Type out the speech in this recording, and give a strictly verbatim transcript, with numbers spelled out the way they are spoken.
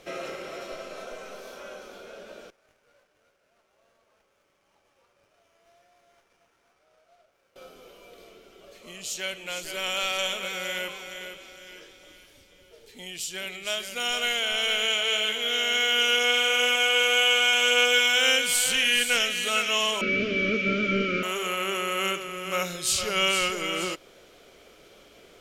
پیش نظر پیش نظر سینه زنان محشر